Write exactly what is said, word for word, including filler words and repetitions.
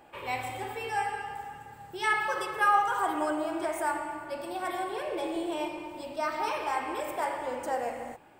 Let's see the figure. ये आपको दिख रहा होगा हारमोनियम जैसा, लेकिन ये हारमोनियम नहीं है, ये क्या है? लेबनिज़ कैलकुलेटर है।